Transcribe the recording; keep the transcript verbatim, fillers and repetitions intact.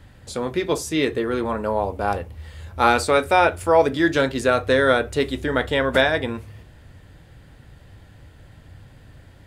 So when people see it, they really want to know all about it. Uh, so I thought for all the gear junkies out there, I'd take you through my camera bag and